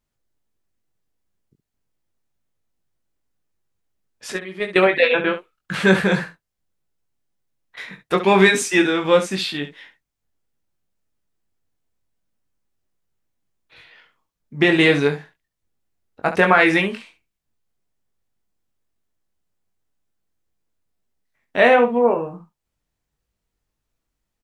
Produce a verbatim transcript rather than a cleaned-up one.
Você me vendeu a ideia, viu? Tô convencido, eu vou assistir. Beleza. Até mais, hein? É, eu vou.